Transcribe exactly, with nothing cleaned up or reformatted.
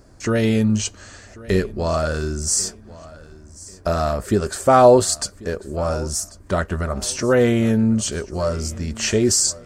Strange. It was uh, Felix Faust. It was Doctor Venom Strange. It was the chase